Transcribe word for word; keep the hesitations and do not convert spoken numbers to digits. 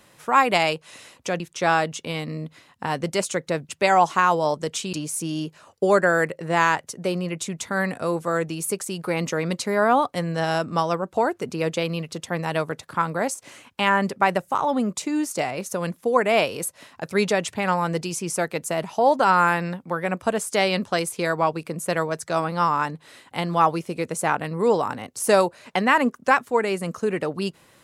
Friday, Chief Judge in uh, the District of Beryl Howell, the chief D C, ordered that they needed to turn over the six E grand jury material in the Mueller report. The D O J needed to turn that over to Congress. And by the following Tuesday, so in four days, a three-judge panel on the D C Circuit said, hold on, we're going to put a stay in place here while we consider what's going on and while we figure this out and rule on it. So, and that that four days included a week